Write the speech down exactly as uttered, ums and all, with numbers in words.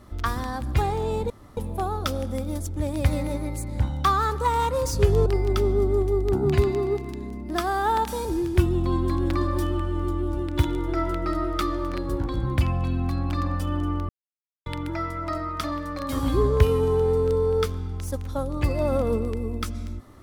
I've waited for this bliss. I'm glad it's you loving me. Do you suppose